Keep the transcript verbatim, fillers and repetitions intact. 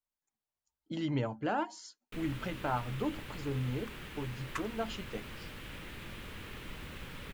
Il y met en place ou il prépare d'autres prisonniers au diplôme d'architecte.